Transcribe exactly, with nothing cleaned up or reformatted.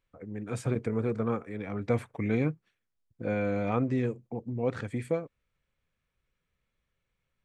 من اسهل الترمات اللي انا يعني قابلتها في الكليه. آه عندي مواد خفيفه